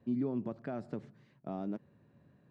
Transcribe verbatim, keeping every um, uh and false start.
миллион подкастов на